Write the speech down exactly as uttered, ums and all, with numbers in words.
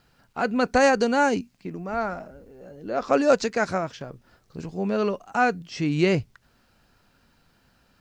עד מתי אדוני? כאילו מה, לא יכול להיות שככה עכשיו. הקדוש ברוך הוא אומר לו, עד שיהיה